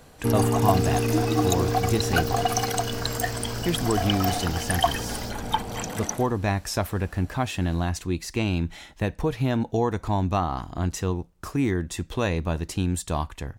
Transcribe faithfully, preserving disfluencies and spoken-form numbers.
of combat or disabled. Here's the word used in the sentence. The quarterback suffered a concussion in last week's game that put him hors de combat until cleared to play by the team's doctor.